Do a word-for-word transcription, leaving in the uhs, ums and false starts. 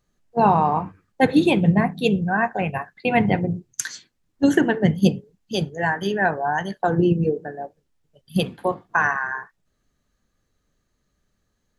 หรอแต่พี่เห็นมันน่ากินมากเลยนะที่มันจะเป็นรู้สึกมันเหมือนเห็นเห็นเวลาที่แบบว่าที่เขารีวิวกันแล้วเหมือนเห็นพวกปลา